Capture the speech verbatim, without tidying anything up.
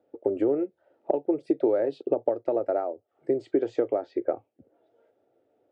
El conjunt el constitueix la porta lateral, d'inspiració clàssica.